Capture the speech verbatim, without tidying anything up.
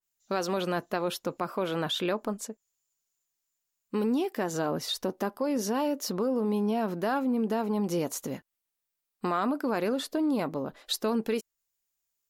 Возможно, от того, что похоже на шлепанцы. Мне казалось, что такой заяц был у меня в давнем-давнем детстве. Мама говорила, что не было, что он при...